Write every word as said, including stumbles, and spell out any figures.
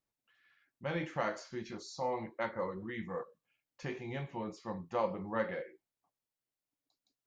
Many tracks feature song echo and reverb, taking influence from dub and reggae.